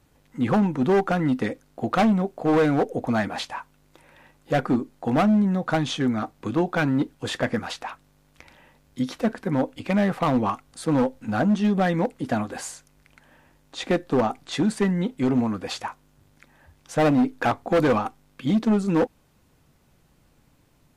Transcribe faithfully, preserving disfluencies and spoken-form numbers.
日本武道館にてごかいの公演を行いました。約ごまんにんの観衆が武道館に押しかけました。行きたくても行けないファンはその何十倍もいたのです。チケットは抽選によるものでした。さらに学校ではビートルズの